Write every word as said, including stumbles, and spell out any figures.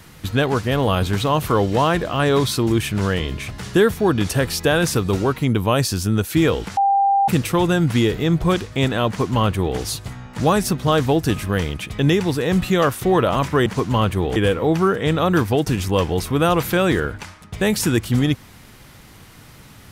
Network analyzers offer a wide I O solution range, therefore detect status of the working devices in the field. Control them via input and output modules. Wide supply voltage range enables N P R four to operate input module at over and under voltage levels without a failure, thanks to the communication